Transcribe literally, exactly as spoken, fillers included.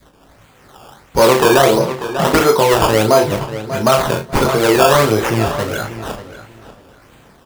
Por otro lado, ocurre con los de Maya, el margen, se celebraron en el vecino general.